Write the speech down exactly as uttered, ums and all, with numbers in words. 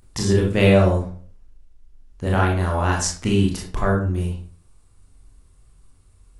Does it avail that I now ask thee to pardon me?